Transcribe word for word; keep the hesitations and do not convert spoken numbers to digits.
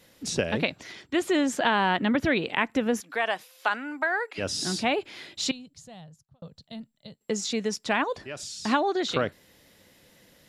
Say. Okay. This is uh, number three, activist Greta Thunberg. Yes. Okay. She says, quote, and is she this child? Yes. How old is she? Correct.